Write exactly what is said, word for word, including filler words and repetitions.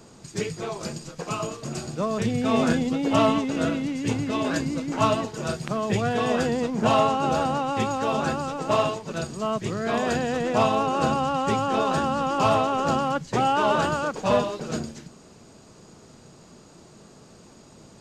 Pico and the powder, Pico and the powder, Pico and the powder, Pico and the powder, Pico and the powder, Pico and the powder, Pico and the powder, Pico and the powder.